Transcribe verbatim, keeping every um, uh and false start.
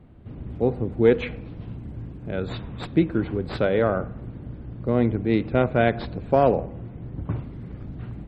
both of which, as speakers would say, are going to be tough acts to follow.